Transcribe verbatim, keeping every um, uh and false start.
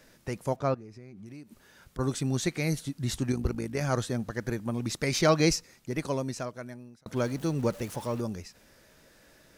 take vokal guys ya. Jadi produksi musik kayaknya di studio yang berbeda harus yang pakai treatment lebih spesial guys. Jadi kalau misalkan yang satu lagi tuh buat take vokal doang guys.